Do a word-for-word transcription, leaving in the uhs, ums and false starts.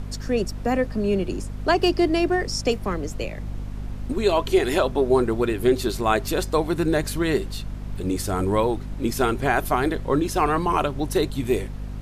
creates better communities. Like a good neighbor, State Farm is there. We all can't help but wonder what adventures lie just over the next ridge. A Nissan Rogue, Nissan Pathfinder, or Nissan Armada will take you there.